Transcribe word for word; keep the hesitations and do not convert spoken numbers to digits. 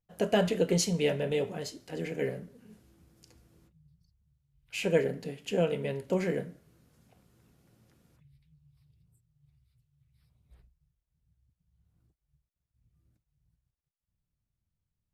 但但这个跟性别没没有关系，他就是个人，是个人，对，这里面都是人。